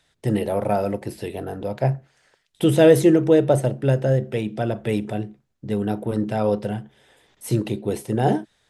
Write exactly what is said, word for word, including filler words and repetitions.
tener ahorrado lo que estoy ganando acá. ¿Tú sabes si uno puede pasar plata de PayPal a PayPal, de una cuenta a otra, sin que cueste nada?